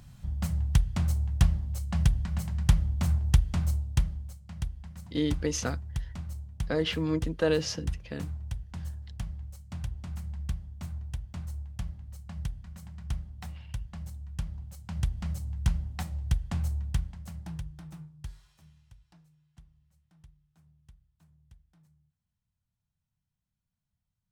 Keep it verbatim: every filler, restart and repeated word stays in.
e pensar. Eu acho muito interessante, cara.